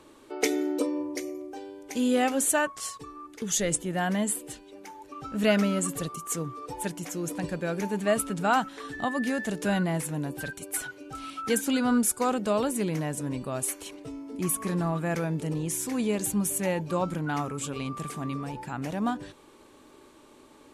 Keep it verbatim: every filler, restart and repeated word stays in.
I evo sad, u šest jedanaest, vreme je za crticu. Crticu Ustanka Beograda dvesta dva, ovog jutra to je nezvana crtica. Jesu li vam skoro dolazili nezvani gosti? Iskreno verujem da nisu, jer smo se dobro naoružali interfonima i kamerama,